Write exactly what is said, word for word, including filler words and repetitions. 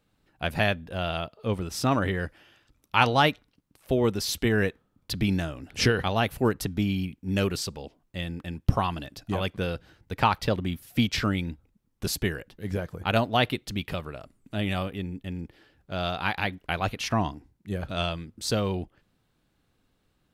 I've had uh, over the summer here, I like for the spirit to be known. Sure. I like for it to be noticeable and, and prominent. Yep. I like the, the cocktail to be featuring the spirit. Exactly. I don't like it to be covered up. Uh, you know, in, in, uh, I, I, I like it strong. Yeah. Um, so